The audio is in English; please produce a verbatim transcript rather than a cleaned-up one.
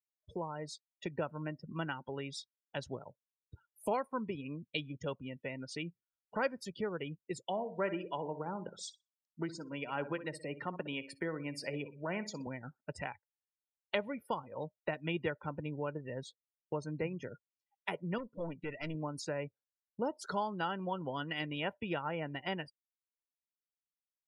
applies to government monopolies as well. Far from being a utopian fantasy, private security is already all around us. Recently, I witnessed a company experience a ransomware attack. Every file that made their company what it is was in danger. At no point did anyone say, let's call nine one one and the F B I and the N S A